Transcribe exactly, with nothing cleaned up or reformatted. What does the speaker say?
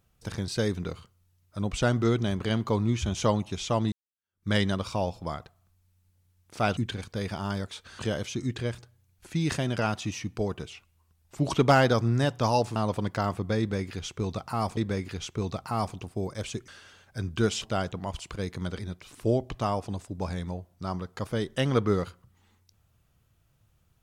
in zeventig. En op zijn beurt neemt Remco nu zijn zoontje Sammy mee naar de Galgenwaard. Vijf Utrecht tegen Ajax, F C Utrecht, vier generaties supporters. Voeg erbij dat net de halve finale van de K N V B-beker is gespeeld de avond, beker speelt de avond ervoor F C en dus tijd om af te spreken met er in het voorportaal van de voetbalhemel, namelijk Café Engelenburg.